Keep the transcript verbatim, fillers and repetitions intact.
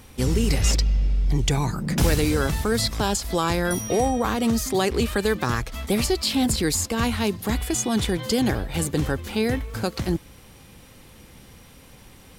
elitist, and dark. Whether you're a first-class flyer or riding slightly further back, there's a chance your sky-high breakfast, lunch, or dinner has been prepared, cooked, and